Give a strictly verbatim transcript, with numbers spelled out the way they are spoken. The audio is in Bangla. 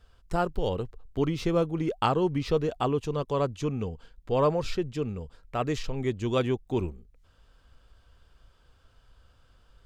তারপর, পরিষেবাগুলি আরও বিশদে আলোচনা করার জন্য পরামর্শের জন্য তাদের সঙ্গে যোগাযোগ করুন।